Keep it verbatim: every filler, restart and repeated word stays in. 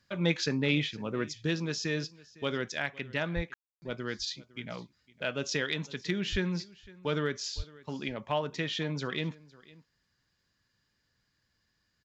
makes a nation, whether it's businesses, whether it's academic, whether it's, you know, uh, let's say our institutions, whether it's, you know, politicians or in